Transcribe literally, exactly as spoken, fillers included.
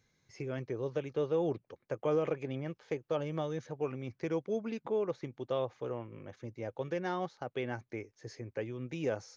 básicamente dos delitos de hurto. De acuerdo al requerimiento efectuado en la misma audiencia por el Ministerio Público, los imputados fueron en definitiva condenados a penas de sesenta y un días